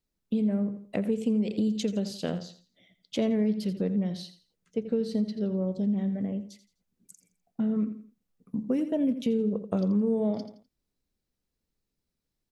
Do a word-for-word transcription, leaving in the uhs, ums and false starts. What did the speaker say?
you know, everything that each of us does generates a goodness that goes into the world and emanates. Um, we're going to do a more